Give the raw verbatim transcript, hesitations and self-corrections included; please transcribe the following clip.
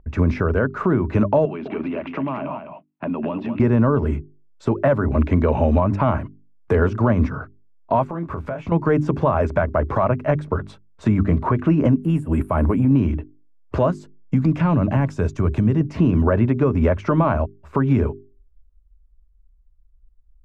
to ensure their crew can always go the extra mile, and the ones who get in early so everyone can go home on time. There's Grainger, offering professional-grade supplies backed by product experts so you can quickly and easily find what you need. Plus, you can count on access to a committed team ready to go the extra mile for you.